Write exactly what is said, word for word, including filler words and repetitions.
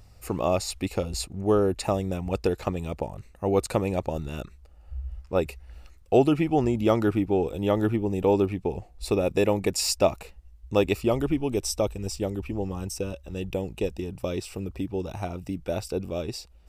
from us because we're telling them what they're coming up on or what's coming up on them. Like, older people need younger people and younger people need older people so that they don't get stuck. Like, if younger people get stuck in this younger people mindset and they don't get the advice from the people that have the best advice,